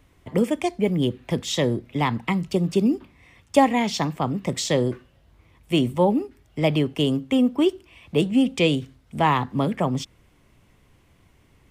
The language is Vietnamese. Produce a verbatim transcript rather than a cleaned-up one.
đối với các doanh nghiệp thực sự làm ăn chân chính, cho ra sản phẩm thực sự. Vì vốn là điều kiện tiên quyết để duy trì và mở rộng